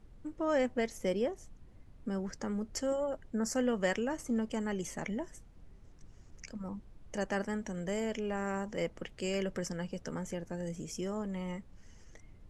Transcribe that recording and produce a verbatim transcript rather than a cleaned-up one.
¿Podés ver series? Me gusta mucho no solo verlas, sino que analizarlas. Como tratar de entenderlas, de por qué los personajes toman ciertas decisiones.